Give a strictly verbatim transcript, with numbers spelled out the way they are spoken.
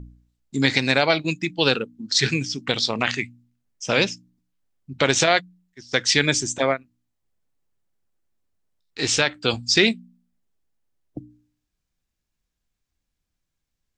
y me generaba algún tipo de repulsión de su personaje, ¿sabes? Me parecía que sus acciones estaban... Exacto, ¿sí?